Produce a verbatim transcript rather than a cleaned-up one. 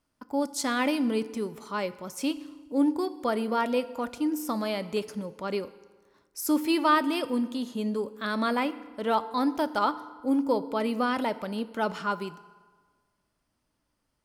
को चाँडै मृत्यु भएपछि उनको परिवारले कठिन समय देख्नु पर्यो। सुफीवादले उनकी हिन्दू आमालाई र अन्ततः उनको परिवारलाई पनि प्रभावित